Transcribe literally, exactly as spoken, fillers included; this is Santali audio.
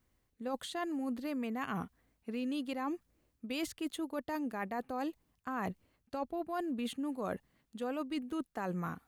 ᱞᱳᱠᱥᱟᱱ ᱢᱩᱫᱽᱨᱮ ᱢᱮᱱᱟᱜᱼᱟ ᱨᱤᱱᱤᱜᱮᱨᱟᱢ, ᱵᱮᱥ ᱠᱤᱪᱷᱩ ᱜᱚᱴᱟᱝ ᱜᱟᱰᱟ ᱛᱚᱞ ᱟᱨ ᱛᱚᱯᱳᱵᱚᱱ ᱵᱤᱥᱱᱩᱜᱚᱲ ᱡᱚᱞᱚᱵᱤᱫᱩᱛ ᱛᱟᱞᱢᱟ ᱾